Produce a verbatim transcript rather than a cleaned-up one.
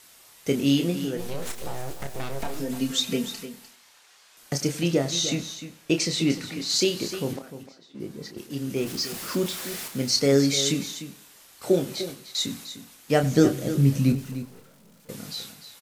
Den ene hedder livslængde. Altså det er fordi jeg er syg. Ikke så syg at du kan se det på mig. Ikke så syg at jeg skal indlægges akut, men stadig syg. Kronisk syg. Jeg ved at mit liv er også.